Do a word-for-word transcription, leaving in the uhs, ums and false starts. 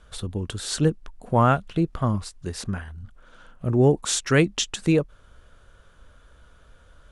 possible to slip quietly past this man and walk straight to the